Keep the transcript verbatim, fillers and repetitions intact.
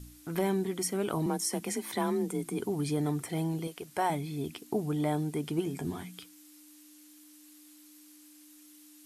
Vem brydde sig väl om att söka sig fram dit i ogenomtränglig, bergig, oländig vildmark?